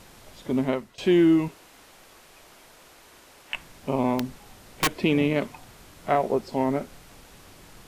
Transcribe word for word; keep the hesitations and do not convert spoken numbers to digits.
It's going to have two um, fifteen amp outlets on it.